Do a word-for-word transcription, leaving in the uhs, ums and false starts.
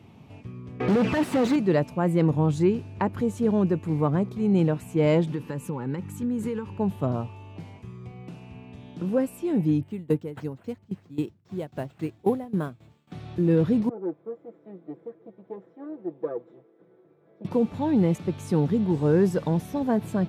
Les passagers de la troisième rangée apprécieront de pouvoir incliner leur siège de façon à maximiser leur confort. Voici un véhicule d'occasion certifié qui a passé haut la main le rigoureux processus de certification de Dodge, qui comprend une inspection rigoureuse en cent vingt-cinq